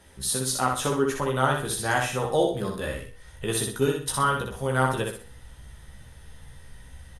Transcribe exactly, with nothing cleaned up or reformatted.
Since October twenty-ninth is National Oatmeal Day, it is a good time to point out that if